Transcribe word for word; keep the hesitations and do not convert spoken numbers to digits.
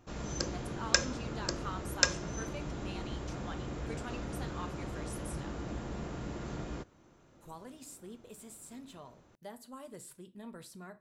That's allinjune.com slash perfectmanny twenty for twenty percent off your first system. Quality sleep is essential. That's why the Sleep Number Smart